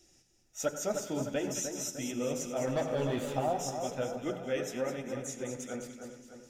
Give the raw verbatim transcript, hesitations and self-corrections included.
Successful base stealers are not only fast but have good base running instincts and